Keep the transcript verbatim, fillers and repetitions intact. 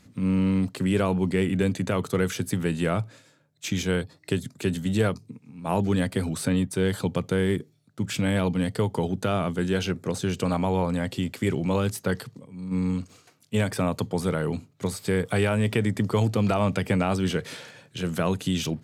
mm, queer alebo gay identita, o ktorej všetci vedia. Čiže keď, keď vidia malbu nejaké húsenice, chlpatej, tučnej alebo nejakého kohuta a vedia, že proste, že to namaloval nejaký queer umelec, tak mm, inak sa na to pozerajú. Proste, a ja niekedy tým kohutom dávam také názvy, že, že veľký žlb,